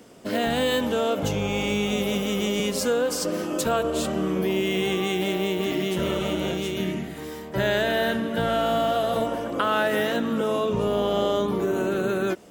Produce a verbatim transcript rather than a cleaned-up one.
Hand of Jesus, touch me, and now I am no longer